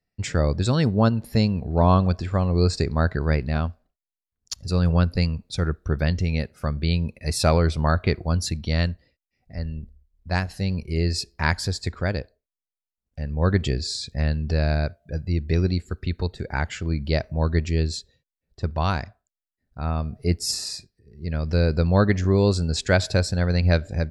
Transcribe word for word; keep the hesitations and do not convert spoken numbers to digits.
intro. There's only one thing wrong with the Toronto real estate market right now. There's only one thing sort of preventing it from being a seller's market once again, and that thing is access to credit and mortgages, and uh, the ability for people to actually get mortgages to buy. Um, it's, you know, the the mortgage rules and the stress tests and everything have, have